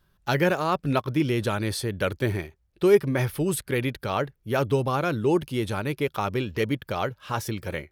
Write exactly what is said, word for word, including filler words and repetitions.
اگر آپ نقدی لے جانے سے ڈرتے ہیں تو ایک محفوظ کریڈٹ کارڈ یا دوبارہ لوڈ کیے جانے کے قابل ڈیبٹ کارڈ حاصل کریں۔